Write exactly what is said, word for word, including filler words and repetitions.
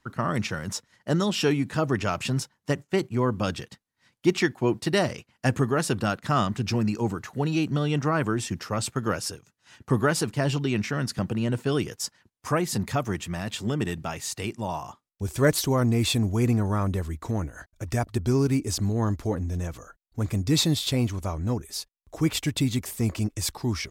for car insurance, and they'll show you coverage options that fit your budget. Get your quote today at Progressive dot com to join the over twenty-eight million drivers who trust Progressive. Progressive Casualty Insurance Company and Affiliates. Price and coverage match limited by state law. With threats to our nation waiting around every corner, adaptability is more important than ever. When conditions change without notice, quick strategic thinking is crucial.